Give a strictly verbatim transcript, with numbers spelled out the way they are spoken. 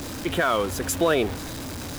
Cows, explain.